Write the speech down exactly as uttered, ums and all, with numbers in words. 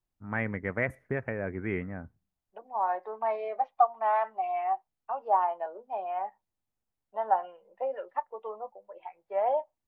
May mấy cái vest viết hay là cái gì ấy nhỉ? Đúng rồi, tôi may vest tông nam nè, áo dài nữ nè, nên là cái lượng khách của tôi nó cũng bị hạn chế.